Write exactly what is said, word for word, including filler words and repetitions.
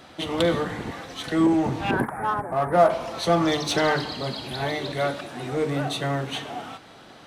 Liver, school. I got some insurance, but I ain't got good insurance.